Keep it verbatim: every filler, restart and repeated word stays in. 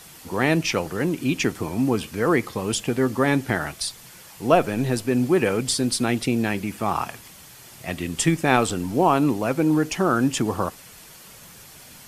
grandchildren, each of whom was very close to their grandparents. Levin has been widowed since nineteen ninety-five. And in two thousand one, Levin returned to her